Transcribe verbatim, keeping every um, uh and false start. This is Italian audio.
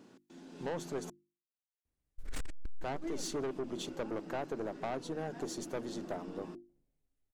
Mostra sia delle pubblicità bloccate della pagina che si sta visitando.